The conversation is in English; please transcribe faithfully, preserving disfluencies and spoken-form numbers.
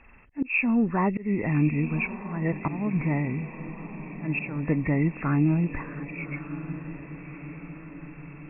and show Raggedy Andy was quiet all day until the day finally passed.